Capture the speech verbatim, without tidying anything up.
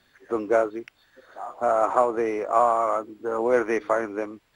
Benghazi, uh, how they are and uh, where they find them.